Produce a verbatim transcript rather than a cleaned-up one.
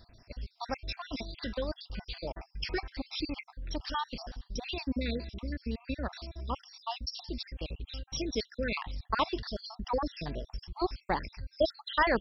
Electronic stability control, trip computer, tachometer, day and night rearview mirror, outside passenger gauge, tinted glass, body control door handle, roof rack, full tire